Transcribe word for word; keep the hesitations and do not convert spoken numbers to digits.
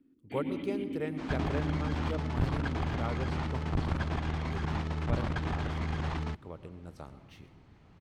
گۄڈٕنِکٮ۪ن ترٛٮ۪ن چکرن منٛز چھےٚ مہرٮ۪ن داغس دۄنکھٕ دِوان ییٚلہِ تِم ورق داغس منٛز اِکوٹہٕ نژان چھِ۔